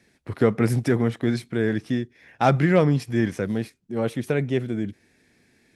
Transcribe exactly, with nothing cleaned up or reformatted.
Porque eu apresentei algumas coisas pra ele que abriram a mente dele, sabe? Mas eu acho que eu estraguei a vida dele.